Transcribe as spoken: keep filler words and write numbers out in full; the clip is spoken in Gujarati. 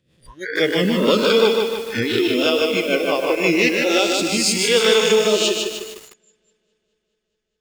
કરવાનું બંધ કરો. આપણને એક કલાક સુધી સિરિયલ